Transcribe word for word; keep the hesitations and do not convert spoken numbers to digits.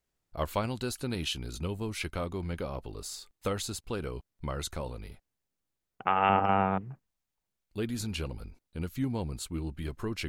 Our final destination is Novo Chicago Megapolis, Tharsis Plato, Mars Colony. Ah. Uh... Ladies and gentlemen, in a few moments we will be approaching